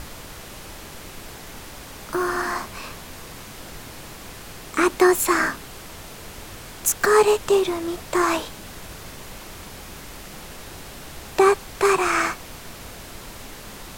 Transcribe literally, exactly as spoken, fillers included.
ああ、アトさん疲れてるみたい。だったら